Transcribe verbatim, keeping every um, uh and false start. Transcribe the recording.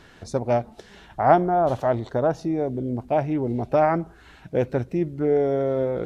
صبغة عامة، رفع الكراسي بالمقاهي والمطاعم، ترتيب